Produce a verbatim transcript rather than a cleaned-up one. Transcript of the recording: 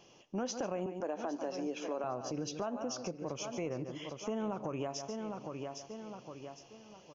No és terreny per a fantasies florals i les plantes que prosperen tenen la coriàcia.